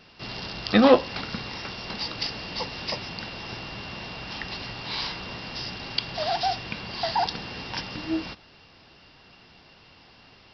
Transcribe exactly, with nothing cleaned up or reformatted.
이거